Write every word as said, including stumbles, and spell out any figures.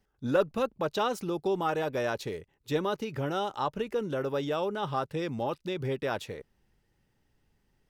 લગભગ પચાસ લોકો માર્યા ગયા છે, જેમાંથી ઘણા આફ્રિકન લડવૈયાઓના હાથે મોતને ભેટ્યા છે.